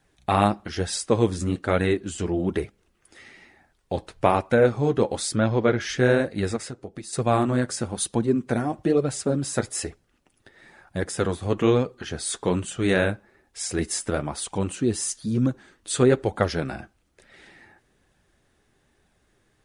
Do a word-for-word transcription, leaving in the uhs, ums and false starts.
a že z toho vznikaly zrůdy. Od pátého do osmého verše je zase popisováno, jak se Hospodin trápil ve svém srdci a jak se rozhodl, že skoncuje s lidstvem a skoncuje s tím, co je pokažené.